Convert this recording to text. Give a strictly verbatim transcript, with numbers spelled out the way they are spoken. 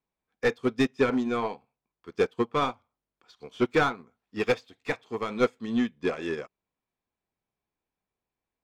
Être déterminant, peut-être pas, parce qu'on se calme. Il reste quatre-vingt-neuf minutes derrière.